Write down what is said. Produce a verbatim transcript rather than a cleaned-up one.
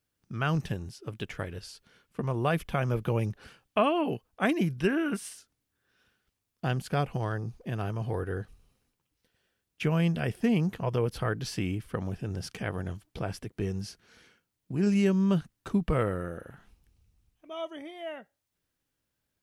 mountains of detritus from a lifetime of going, oh, I need this. I'm Scott Horn, and I'm a hoarder. Joined, I think, although it's hard to see from within this cavern of plastic bins, William Cooper. I'm over here.